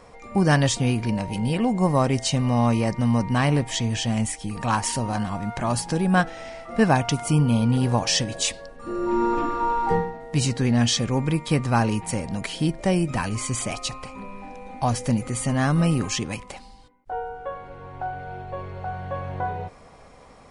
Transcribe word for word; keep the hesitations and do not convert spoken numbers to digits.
U današnjoj igli na vinilu govorit ćemo o jednom od najlepših ženskih glasova na ovim prostorima, pevačici Neni Ivošević. Biće tu i naše rubrike Dva lica jednog hita i Da li se sećate. Ostanite sa nama i uživajte.